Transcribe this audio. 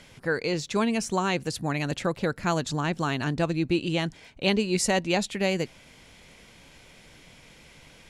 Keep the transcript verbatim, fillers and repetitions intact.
is joining us live this morning on the Trocaire College Live Line on W B E N. Andy, you said yesterday that